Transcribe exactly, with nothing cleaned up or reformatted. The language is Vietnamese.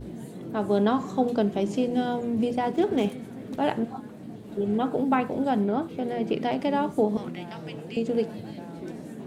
Và vừa nó không cần phải xin visa trước này, với lại nó cũng bay cũng gần nữa, cho nên chị thấy cái đó phù hợp để cho mình đi du lịch.